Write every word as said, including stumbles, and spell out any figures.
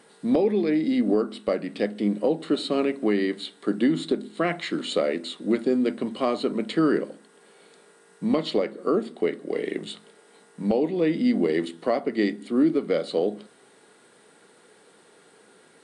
Modal A E works by detecting ultrasonic waves produced at fracture sites within the composite material. Much like earthquake waves, modal A E waves propagate through the vessel